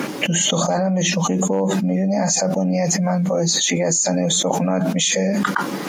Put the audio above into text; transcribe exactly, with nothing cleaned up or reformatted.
دوست دخترم به شوخی گفت میدونی عصبانیت من باعث شکستن استخونات میشه؟